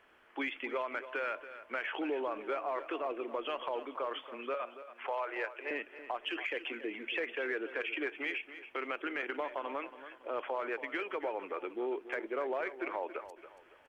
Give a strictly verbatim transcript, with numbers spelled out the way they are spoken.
bu istiqamətdə məşğul olan və artıq Azərbaycan xalqı qarşısında fəaliyyətini açıq şəkildə, yüksək səviyyədə təşkil etmiş hörmətli Mehriban xanımın fəaliyyəti göz qabağındadır. Bu təqdirə layiqdir halda.